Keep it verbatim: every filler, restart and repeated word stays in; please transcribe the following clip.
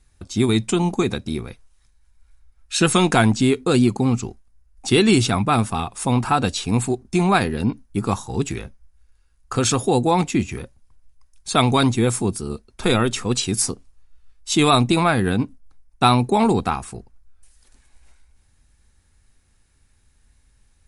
极为尊贵的地位。十分感激鄂邑公主，竭力想办法封她的情夫丁外人一个侯爵，可是霍光拒绝。上官爵父子退而求其次，希望丁外人当光禄大夫。